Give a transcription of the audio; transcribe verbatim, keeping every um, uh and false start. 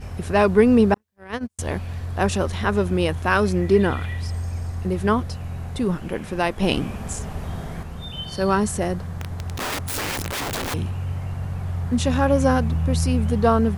If thou bring me back her answer, thou shalt have of me a thousand dinars, and if not, two hundred for thy pains. So I said, and Shahrazad perceived the dawn of